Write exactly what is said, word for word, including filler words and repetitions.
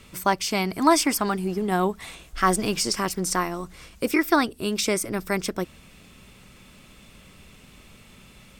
reflection, unless you're someone who you know has an anxious attachment style, if you're feeling anxious in a friendship, like